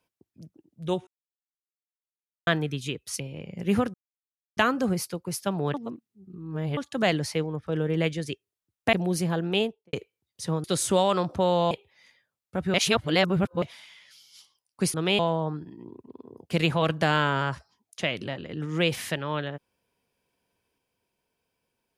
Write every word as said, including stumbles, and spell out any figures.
dopo anni di Gypsy, ricordando questo, questo amore. È molto bello se uno poi lo rilegge così, perché musicalmente secondo questo suono un po' proprio proprio questo nome che ricorda, cioè il, il riff, no?